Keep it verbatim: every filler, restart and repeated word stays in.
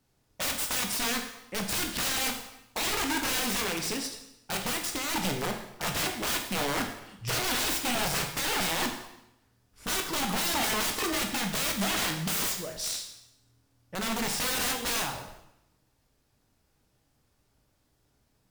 and Spitzer and took down all of you guys are racist. I can't stand you. I don't like you. Joe Husky is a failure. Franklin Graham, I feel like you're dead. You're useless. And I'm going to say it out loud.